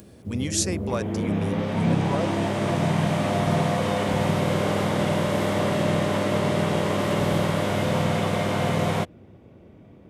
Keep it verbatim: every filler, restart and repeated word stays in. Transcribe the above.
When you say blood, do you mean human blood?